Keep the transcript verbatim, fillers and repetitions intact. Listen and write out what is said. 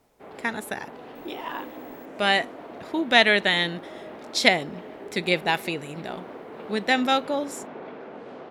Kind of sad. Yeah. But who better than Chen to give that feeling, though? With them vocals?